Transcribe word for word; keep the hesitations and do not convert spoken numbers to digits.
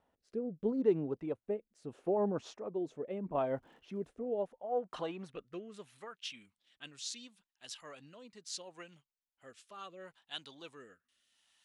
Still bleeding with the effects of former struggles for empire, she would throw off all claims but those of virtue, and receive as her anointed sovereign her father and deliverer.